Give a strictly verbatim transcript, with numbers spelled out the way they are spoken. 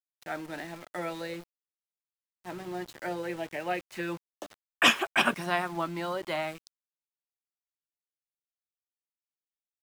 So I'm going to have it early. Have my lunch early like I like to. Because I have one meal a day.